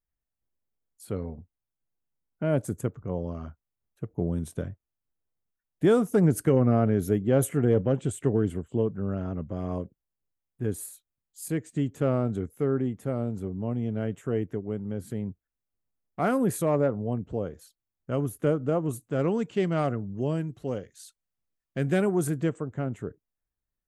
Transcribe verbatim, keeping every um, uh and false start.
So that's uh, a typical, uh, typical Wednesday. The other thing that's going on is that yesterday, a bunch of stories were floating around about this sixty tons or thirty tons of ammonium nitrate that went missing. I only saw that in one place. That was that that was that only came out in one place. And then it was a different country.